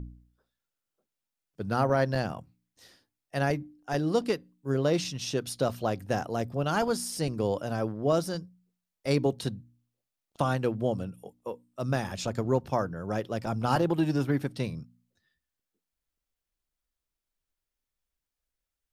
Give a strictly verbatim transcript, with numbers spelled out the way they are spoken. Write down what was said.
but not right now. And I, I look at relationship stuff like that. Like when I was single and I wasn't able to find a woman, a match, like a real partner, right? Like I'm not able to do the three fifteen.